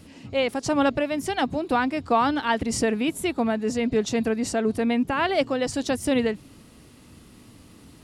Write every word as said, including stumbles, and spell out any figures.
E facciamo la prevenzione appunto anche con altri servizi, come ad esempio il centro di salute mentale e con le associazioni del